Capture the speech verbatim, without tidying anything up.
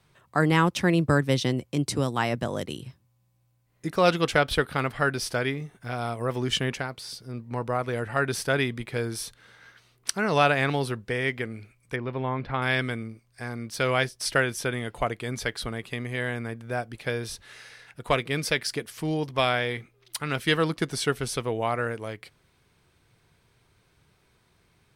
are now turning bird vision into a liability. Ecological traps are kind of hard to study, uh, or evolutionary traps, and more broadly, are hard to study because, I don't know, a lot of animals are big and they live a long time. And, and so I started studying aquatic insects when I came here, and I did that because aquatic insects get fooled by, I don't know, if you ever looked at the surface of a water at like